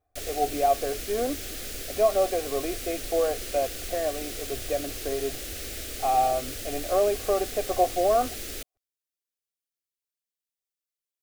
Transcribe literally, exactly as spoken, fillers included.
It will be out there soon. I don't know if there's a release date for it, but apparently it was demonstrated um, in an early prototypical form.